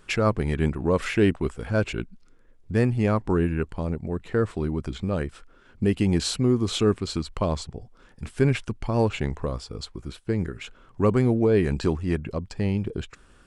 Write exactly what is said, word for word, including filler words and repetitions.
chopping it into rough shape with the hatchet. Then he operated upon it more carefully with his knife, making as smooth a surface as possible, and finished the polishing process with his fingers, rubbing away until he had obtained a